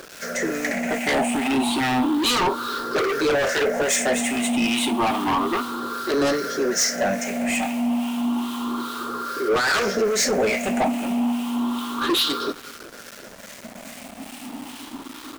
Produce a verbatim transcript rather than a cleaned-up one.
to prepare for his uh, meal that would be offered, of course, first to his deities in Guatemala, and then he would sit down and take a shot. While he was away at the pumpkin, I'm thinking,